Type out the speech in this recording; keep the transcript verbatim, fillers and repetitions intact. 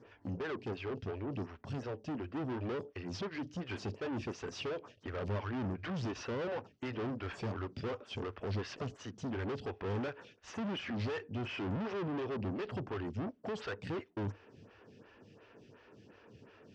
Une belle occasion pour nous de vous présenter le déroulement et les objectifs de cette manifestation qui va avoir lieu le douze décembre et donc de faire le point sur le projet Smart City de la métropole. C'est le sujet de ce nouveau numéro de Métropole et vous consacré au